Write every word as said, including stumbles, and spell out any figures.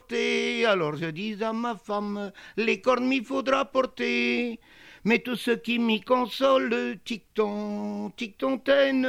porter. Alors je dis à ma femme, les cornes m'y faudra porter. Mais tout ce qui m'y console, tic-ton, tic-tontaine,